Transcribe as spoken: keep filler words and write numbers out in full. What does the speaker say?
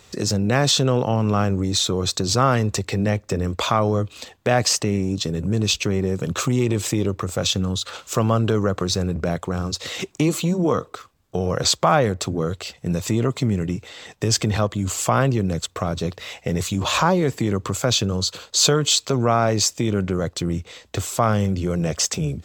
is a national online resource designed to connect and empower backstage and administrative and creative theater professionals from underrepresented backgrounds. If you work or aspire to work in the theater community, this can help you find your next project. And if you hire theater professionals, search the Rise Theater Directory to find your next team.